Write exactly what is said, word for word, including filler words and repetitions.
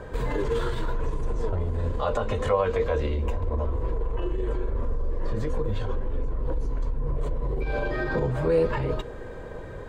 저희는 아타케 들어갈 때까지 켰구나. 지지코리샤. 또 후에 갈게.